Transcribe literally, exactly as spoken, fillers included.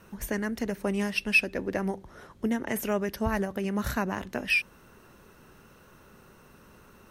محسنم تلفنی آشنا شده بودم و اونم از رابطه و علاقه ما خبر داشت.